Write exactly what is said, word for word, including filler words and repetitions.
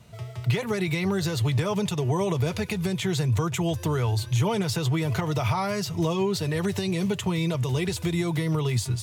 Get ready, gamers, as we delve into the world of epic adventures and virtual thrills. Join us as we uncover the highs, lows, and everything in between of the latest video game releases.